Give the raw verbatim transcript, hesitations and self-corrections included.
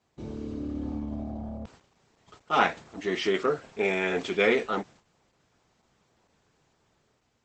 Hi, I'm Jay Schaefer, and today I'm